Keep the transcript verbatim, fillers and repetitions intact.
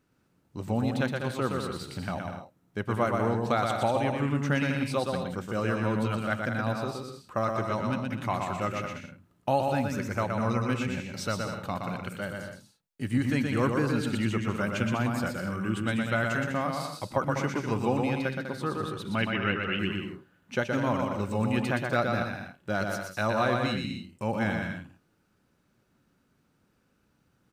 Livonia Technical Services can help. They provide world-class quality improvement training and consulting for failure modes and effect analysis, product development, and cost reduction. All things that could help Northern Michigan assemble a confident defense. If you think your business could use a prevention mindset and reduce manufacturing costs, a partnership with Livonia Technical Services might be right for you. Check them out at livonia tech dot net. That's L I V O N